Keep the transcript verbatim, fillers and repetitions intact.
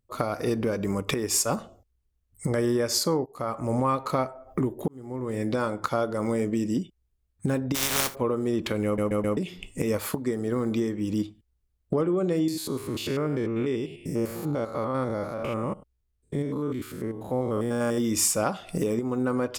ka Edward Mutesa nga ye yasooka mu mwaka lukumi mu lwenda nkaaga mu ebiri n'addirira Apollo Milton Obote eyafuga emirundi ebiri. Waliwo ne Yusufu Kirondere eyafuga akabanga katono ne Godfrey Lukongo Nayiisa eyali munnamateeka